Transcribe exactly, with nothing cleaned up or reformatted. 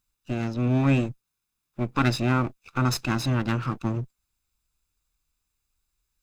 que es muy, muy parecida a las que hacen allá en Japón.